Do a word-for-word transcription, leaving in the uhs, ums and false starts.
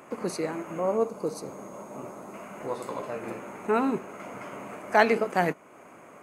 खुशी बहुत खुशी हाँ काली कथा है।